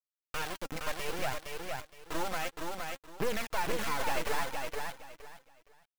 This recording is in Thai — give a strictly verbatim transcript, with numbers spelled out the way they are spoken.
อ่านหนังสือพิมพ์วันนี้หรือยังรู้ไหมรู้ไหมเรื่องนั้นกลายเป็นข่าวใหญ่แล้ว